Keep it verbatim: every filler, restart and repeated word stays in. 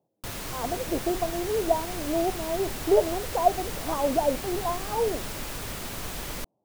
ไม่ได้ติดคุกตรงนี้นี่ยังรู้ไหมเรื่องนั้นกลายเป็นข่าวใหญ่ไปแล้ว